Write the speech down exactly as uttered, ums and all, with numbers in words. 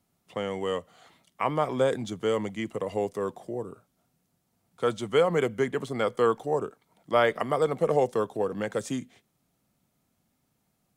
playing well. I'm not letting JaVale McGee put a whole third quarter because JaVale made a big difference in that third quarter. Like, I'm not letting him put a whole third quarter, man, because he